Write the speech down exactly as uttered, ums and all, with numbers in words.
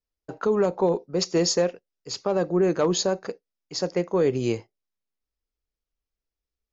Daukagulako beste ezer ez bada gure gauzak esateko erie.